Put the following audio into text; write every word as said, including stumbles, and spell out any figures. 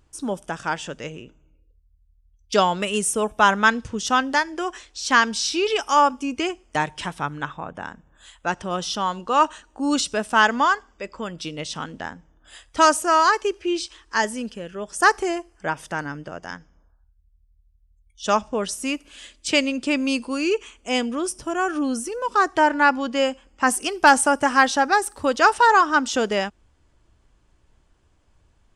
مفتخر شده ای. جامعی سرخ بر من پوشاندند و شمشیری آب دیده در کفم نهادند و تا شامگاه گوش به فرمان به کنجی نشاندند تا ساعتی پیش از اینکه رخصت رفتنم دادند. شاه پرسید چنین که میگویی امروز تو را روزی مقدر نبوده، پس این بساط هر شب از کجا فراهم شده؟